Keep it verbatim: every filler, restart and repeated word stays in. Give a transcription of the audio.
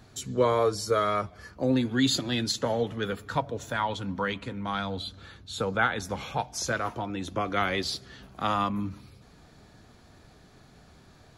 This was uh, only recently installed with a couple thousand break-in miles. So that is the hot setup on these bug eyes. Um,